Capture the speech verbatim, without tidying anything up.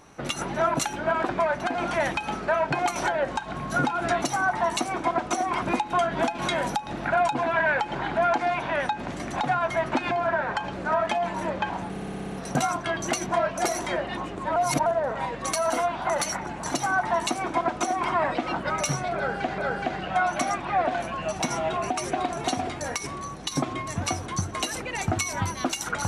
No transportation, no papers, not the stop the deportation, deportation, no borders, no nation, stop the deporter, no nation, stop the deportation, no borders, no nation, stop the deportation, no nation.